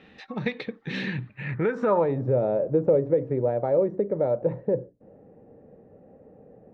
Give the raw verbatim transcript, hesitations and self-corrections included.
Like, this always uh, this always makes me laugh. I always think about